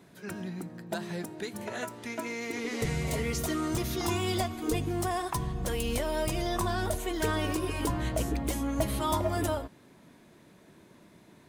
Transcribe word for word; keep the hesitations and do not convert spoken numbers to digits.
بحبك قد ايه. ارسم لي في ليلك نجمة ضيعي الماء في العين، اكتبني في عمرك